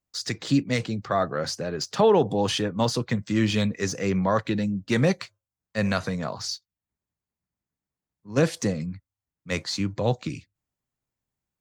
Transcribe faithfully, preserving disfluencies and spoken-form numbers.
to keep making progress. That is total bullshit. Muscle confusion is a marketing gimmick and nothing else. Lifting makes you bulky.